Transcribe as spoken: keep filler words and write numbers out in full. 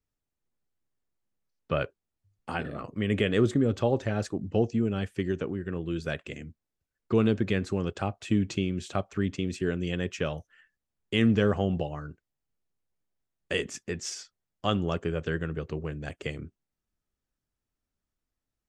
But I don't yeah. know. I mean, again, it was going to be a tall task. Both you and I figured that we were going to lose that game. Going up against one of the top two teams, top three teams here in the N H L in their home barn. It's it's unlikely that they're going to be able to win that game.